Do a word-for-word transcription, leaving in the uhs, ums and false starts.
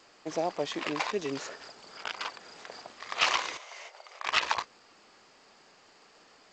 out by shooting these pigeons.